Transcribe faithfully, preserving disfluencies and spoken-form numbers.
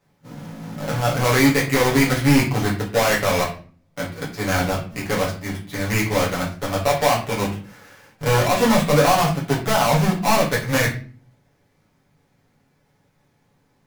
Mä olin itsekin ollut viimeis viikko sitten paikalla, että et sinänsä ikävästi just siinä viikon aikana tämä tapahtunut. Asunnosta oli anastettu pääosin Artec-merkki.